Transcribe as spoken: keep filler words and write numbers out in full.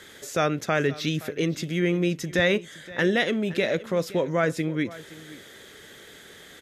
son Tyler G for interviewing me today and letting me get across what Rising Root